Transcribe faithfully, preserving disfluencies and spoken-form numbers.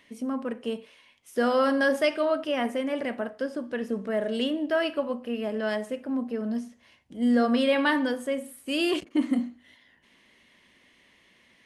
Porque son, no sé, como que hacen el reparto súper, súper lindo y como que lo hace como que uno es- lo mire más, no sé si.